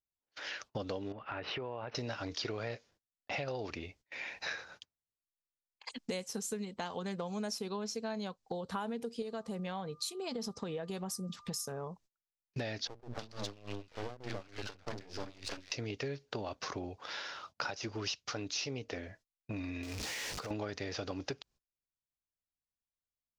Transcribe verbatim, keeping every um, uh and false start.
뭐 너무 아쉬워하지는 않기로 해, 해요, 우리. 네, 좋습니다. 오늘 너무나 즐거운 시간이었고, 다음에도 기회가 되면 이 취미에 대해서 더 이야기해봤으면 좋겠어요. 네, 저도 너무 대화를 나누면서 이런 취미들, 또 앞으로 가지고 싶은 취미들, 음, 그런 거에 대해서 너무 뜻깊